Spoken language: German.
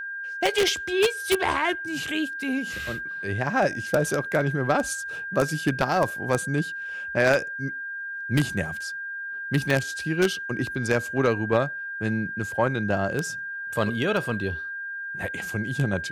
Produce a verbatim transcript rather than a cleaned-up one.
Ja, du spielst überhaupt nicht richtig. Und ja, ich weiß ja auch gar nicht mehr was, was ich hier darf und was nicht. Naja, m- mich nervt's. Mich nervt's tierisch und ich bin sehr froh darüber, wenn eine Freundin da ist. Von ihr oder von dir? Na, von ihr natürlich.